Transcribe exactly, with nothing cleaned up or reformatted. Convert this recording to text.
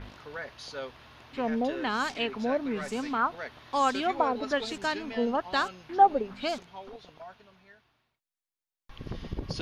ચેન્નઈના Egmore મ્યુઝિયમમાં audio માર્ગદર્શિકાની ગુણવત્તા નબળી છે.